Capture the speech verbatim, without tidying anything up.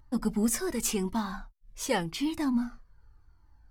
有个不错的情报，想知道吗？